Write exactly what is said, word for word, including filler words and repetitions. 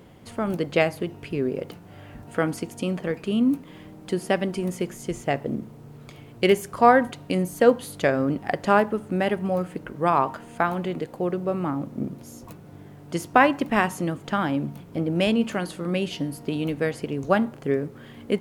from the Jesuit period, from sixteen thirteen to seventeen sixty-seven. It is carved in soapstone, a type of metamorphic rock found in the Cordoba Mountains. Despite the passing of time and the many transformations the university went through, it